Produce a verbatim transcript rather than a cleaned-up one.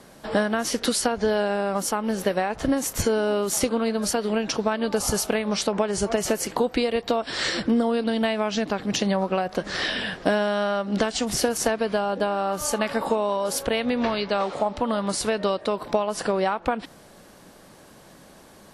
Nas je tu sad osamnaest devetnaest, sigurno idemo sad u Vrnjačku Banju da se spremimo što bolje za taj svetski kup, jer je to ujedno i najvažnije takmičenje ovog leta. Daćemo sve od sebe da, da se nekako spremimo i da ukomponujemo sve do tog polaska u Japan.